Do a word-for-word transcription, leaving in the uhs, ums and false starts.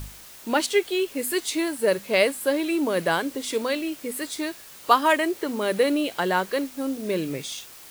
مشرقی حصہٕ چھِ زرخیز ساحلی مٲدان تہٕ شمٲلی حصہٕ چھِ پہاڑن تہٕ مٲدانی علاقن ہُنٛد مِل مِش۔